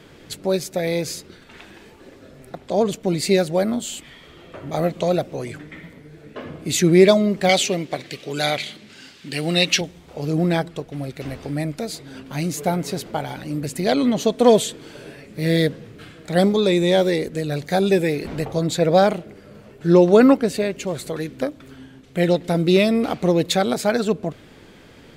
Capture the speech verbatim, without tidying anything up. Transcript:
La respuesta es a todos los policías buenos va a haber todo el apoyo. Y si hubiera un caso en particular de un hecho o de un acto como el que me comentas, hay instancias para investigarlos. Nosotros eh, traemos la idea de, del alcalde de, de conservar lo bueno que se ha hecho hasta ahorita, pero también aprovechar las áreas de oportunidad.